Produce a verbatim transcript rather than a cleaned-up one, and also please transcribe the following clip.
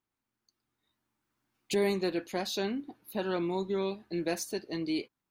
During the Depression, Federal-Mogul invested in the